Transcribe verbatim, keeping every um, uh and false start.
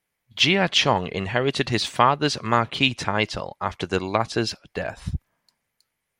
Jia Chong inherited his father's marquis title after the latter's death.